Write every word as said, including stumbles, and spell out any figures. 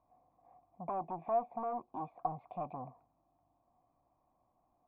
The divestment is on schedule.